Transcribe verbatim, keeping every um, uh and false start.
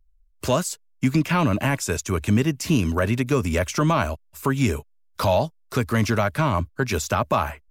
Plus, you can count on access to a committed team ready to go the extra mile for you. Call, click Grainger dot com, or just stop by.